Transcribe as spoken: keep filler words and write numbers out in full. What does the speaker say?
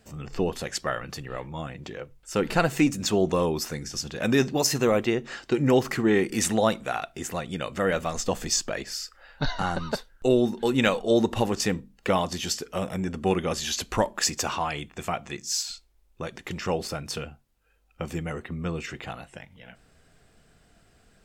from a thought experiment in your own mind, yeah. So it kind of feeds into all those things, doesn't it? And the, what's the other idea? That North Korea is like that. It's like, you know, very advanced office space. And all, you know, all the poverty guards is just, uh, and the border guards is just a proxy to hide the fact that it's like the control center of the American military kind of thing, you know.